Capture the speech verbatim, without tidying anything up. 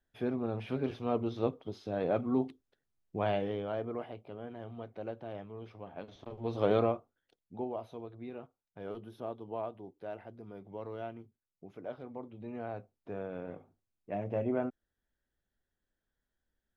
فيلم انا مش فاكر اسمها بالظبط، بس هيقابلوا وهي- وهيقابل واحد كمان، هما التلاتة هيعملوا شبه عصابة صغيرة جوه عصابة كبيرة، هيقعدوا يساعدوا بعض وبتاع لحد ما يكبروا يعني. وفي الآخر برضو الدنيا هت يعني تقريبا